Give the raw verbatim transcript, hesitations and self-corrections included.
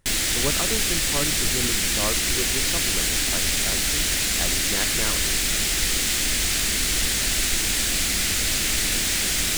But when others imparted to him in regard to it were supplemented by his attitude and his nationality.